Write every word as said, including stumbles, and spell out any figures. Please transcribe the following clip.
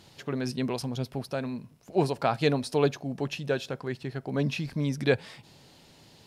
Školy mezi tím bylo samozřejmě spousta jenom v uvozovkách jenom stolečků, počítač, takových těch jako menších míst, kde